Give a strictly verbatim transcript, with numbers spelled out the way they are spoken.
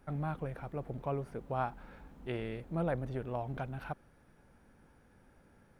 มากเลยครับแล้วผมก็รู้สึกว่าเอเมื่อไหร่มันจะหยุดร้องกันนะครับ